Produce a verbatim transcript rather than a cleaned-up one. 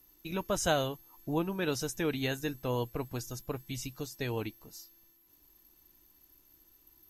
En el siglo pasado hubo numerosas teorías del todo propuestas por físicos teóricos.